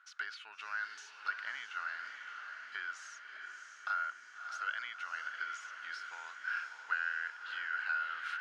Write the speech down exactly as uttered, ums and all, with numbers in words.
Spatial joins, like any join, is um, so any join is useful where you have